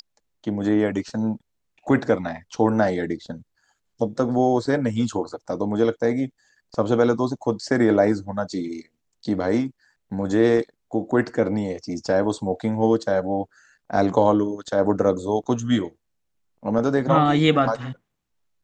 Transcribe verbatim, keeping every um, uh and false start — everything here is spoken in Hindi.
कि मुझे ये एडिक्शन क्विट करना है, छोड़ना है ये एडिक्शन, तब तक वो उसे नहीं छोड़ सकता। तो मुझे लगता है कि सबसे पहले तो उसे खुद से रियलाइज होना चाहिए कि भाई मुझे को क्विट करनी है ये चीज, चाहे वो स्मोकिंग हो, चाहे वो अल्कोहल हो, चाहे वो ड्रग्स हो, कुछ भी हो। और मैं तो देख रहा हूँ हाँ, कि ये बात आज है।